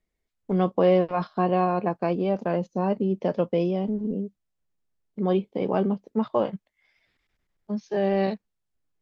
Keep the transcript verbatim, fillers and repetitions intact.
Uno puede bajar a la calle, atravesar y te atropellan y moriste igual más, más joven. Entonces,